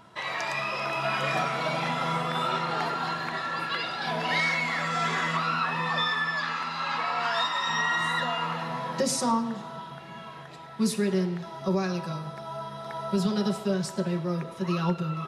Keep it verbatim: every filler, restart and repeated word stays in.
This song was written a while ago. It was one of the first that I wrote for the album.